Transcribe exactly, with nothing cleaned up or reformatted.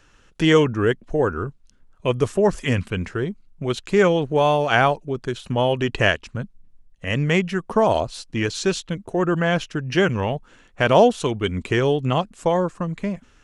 Theodoric Porter of the fourth Infantry was killed while out with a small detachment, and Major Cross, the assistant quartermaster general, had also been killed not far from camp.